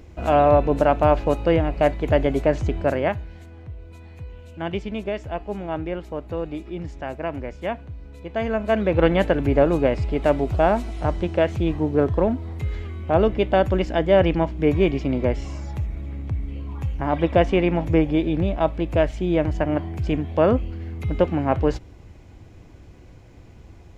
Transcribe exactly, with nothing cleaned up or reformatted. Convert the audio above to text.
uh, beberapa foto yang akan kita jadikan stiker ya. Nah di sini guys aku mengambil foto di Instagram guys ya. Kita hilangkan backgroundnya terlebih dahulu guys. Kita buka aplikasi Google Chrome, lalu kita tulis aja remove B G di sini guys. Nah aplikasi remove B G ini aplikasi yang sangat simple untuk menghapus